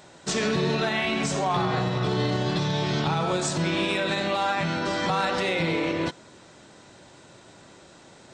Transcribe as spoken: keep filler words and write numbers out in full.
Two lanes wide, I was feeling like my day.